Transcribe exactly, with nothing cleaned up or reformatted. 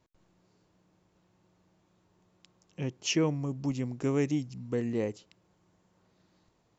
о чем мы будем говорить блядь